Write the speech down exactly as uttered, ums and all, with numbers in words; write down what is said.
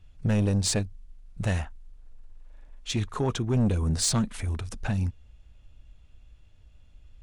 Mei Lin said, "There." She had caught a window in the sight field of the pane.